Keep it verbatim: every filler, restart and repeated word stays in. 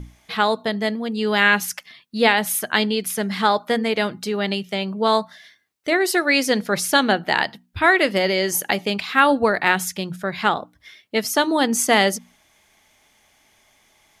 help. And then when you ask, yes, I need some help, then they don't do anything. Well, there's a reason for some of that. Part of it is, I think, how we're asking for help. If someone says,